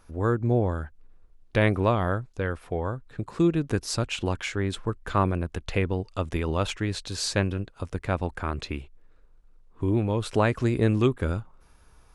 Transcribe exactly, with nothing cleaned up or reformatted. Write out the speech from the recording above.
Word more. Danglars, therefore, concluded that such luxuries were common at the table of the illustrious descendant of the Cavalcanti, who most likely in Lucca